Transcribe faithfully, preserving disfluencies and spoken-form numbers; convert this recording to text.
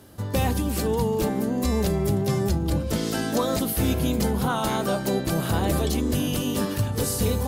Perde o jogo quando fica emburrada ou com raiva de mim. Você